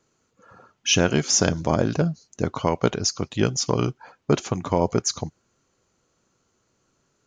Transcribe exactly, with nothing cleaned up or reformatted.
Sheriff Sam Wilder, der Corbett eskortieren soll, wird von Corbetts Kompagnon